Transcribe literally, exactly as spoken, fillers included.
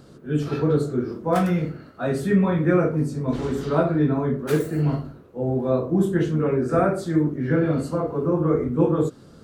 Virovitičko-podravskoj županiji, a i svim mojim djelatnicima koji su radili na ovim projektima, ovoga, uspješnu realizaciju i želim vam svako dobro i dobro